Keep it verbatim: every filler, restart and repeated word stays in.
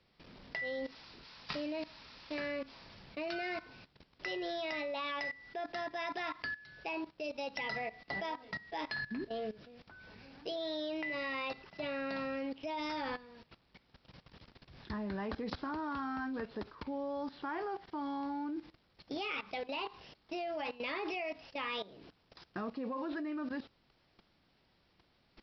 in the sun, and not singing out loud, ba ba ba ba, sent to the chopper, ba ba, sing that song. I like your song. That's a cool xylophone. Yeah, so let's do another science. Okay, what was the name of this